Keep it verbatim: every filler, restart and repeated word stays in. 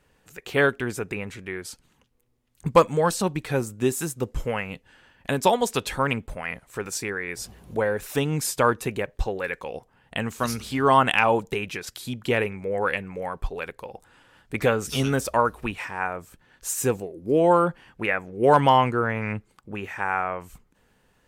the characters that they introduce, but more so because this is the point, and it's almost a turning point for the series, where things start to get political. And from here on out, they just keep getting more and more political. Because in this arc, we have civil war, we have warmongering, we have